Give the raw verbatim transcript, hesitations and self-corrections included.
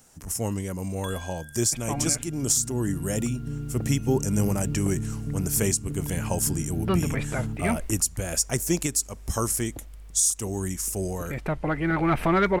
performing at Memorial Hall this night, just getting the story ready for people, and then when I do it on the Facebook event, hopefully it will be uh, its best. I think it's a perfect story for